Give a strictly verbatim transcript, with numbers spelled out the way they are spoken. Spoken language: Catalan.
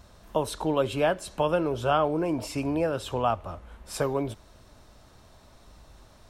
Els col·legiats poden usar una insígnia de solapa, segons